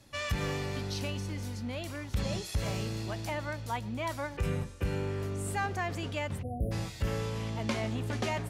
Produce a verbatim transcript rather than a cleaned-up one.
He chases his neighbors, they say whatever, like never. Sometimes he gets them, and then he forgets